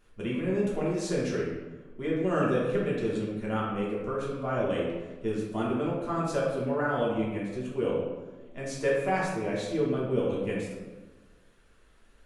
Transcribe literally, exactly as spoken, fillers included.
But even in the twentieth century, we have learned that hypnotism cannot make a person violate his fundamental concepts of morality against his will, and steadfastly I steel my will against them.